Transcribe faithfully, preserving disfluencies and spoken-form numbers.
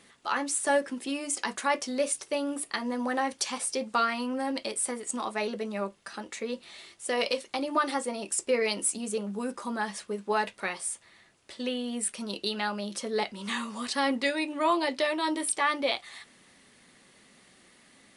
But I'm so confused. I've tried to list things and then when I've tested buying them it says it's not available in your country. So if anyone has any experience using WooCommerce with WordPress, please can you email me to let me know what I'm doing wrong? I don't understand it.